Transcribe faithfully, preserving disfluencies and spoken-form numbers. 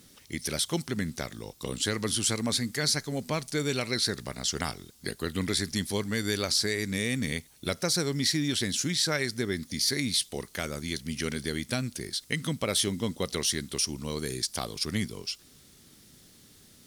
y tras complementarlo, conservan sus armas en casa como parte de la Reserva Nacional. De acuerdo a un reciente informe de la C N N, la tasa de homicidios en Suiza es de veintiséis por cada diez millones de habitantes, en comparación con cuatrocientos uno de Estados Unidos.